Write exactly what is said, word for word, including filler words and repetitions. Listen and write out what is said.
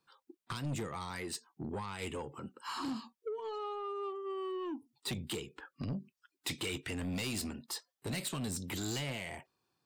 and your eyes wide open. Whoa! To gape. Hmm? To gape in amazement. The next one is glare.